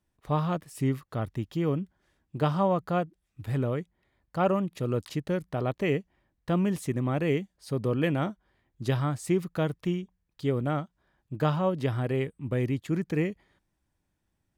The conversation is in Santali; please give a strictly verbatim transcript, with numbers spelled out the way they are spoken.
ᱯᱷᱟᱦᱟᱫᱽ ᱥᱤᱵᱽᱠᱟᱨᱛᱷᱤᱠᱮᱭᱚᱱ ᱜᱟᱦᱟᱣ ᱟᱠᱟᱫ ᱵᱷᱮᱞᱟᱭᱠᱟᱨᱚᱱ ᱪᱚᱞᱚᱛ ᱪᱤᱛᱟᱹᱨ ᱛᱟᱞᱟᱛᱮ ᱛᱟᱢᱤᱞ ᱥᱤᱱᱮᱢᱟ ᱨᱮᱭ ᱥᱚᱫᱚᱨ ᱞᱮᱱᱟ, ᱡᱟᱦᱟᱸ ᱥᱤᱵᱽᱠᱟᱨᱛᱷᱤᱠᱮᱭᱚᱱᱟᱜ ᱜᱟᱦᱟᱣ, ᱡᱟᱦᱟᱸᱨᱮ ᱵᱟᱹᱭᱨᱤ ᱪᱩᱨᱤᱛ ᱨᱮ